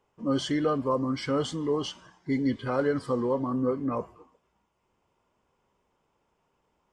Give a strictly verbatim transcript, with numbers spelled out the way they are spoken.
Neuseeland war man chancenlos, gegen Italien verlor man nur knapp.